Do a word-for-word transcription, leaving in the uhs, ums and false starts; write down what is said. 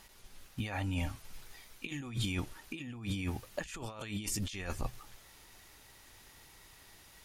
Yeɛni: Illu-iw, Illu-iw, acuɣer i yi-teǧǧiḍ?